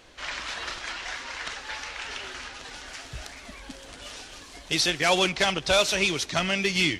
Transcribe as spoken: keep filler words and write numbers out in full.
He said if y'all wouldn't come to Tulsa, he was coming to you.